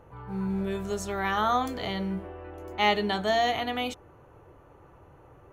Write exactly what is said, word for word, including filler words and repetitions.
move this around and add another animation.